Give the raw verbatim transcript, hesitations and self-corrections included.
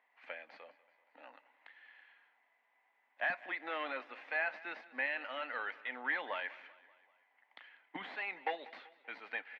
fan sub. I don't know. Athlete known as the fastest man on earth in real life, Usain Bolt is his name.